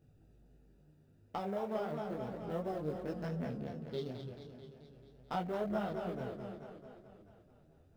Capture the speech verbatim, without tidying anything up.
အလောဘဆိုလောဘကိုပြတ်တတ်နိုင်တဲ့တရားအဒေါသဆို